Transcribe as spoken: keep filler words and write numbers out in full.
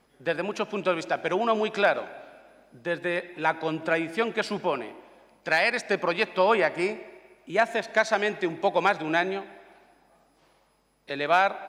desde muchos puntos de vista, pero uno muy claro, desde la contradicción que supone traer este proyecto hoy aquí y hace escasamente un poco más de un año elevar